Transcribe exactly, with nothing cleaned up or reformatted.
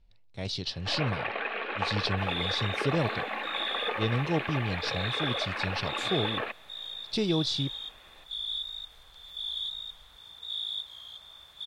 改写程式码以及整理文献资料等，也能够避免重复及减少错误。借由其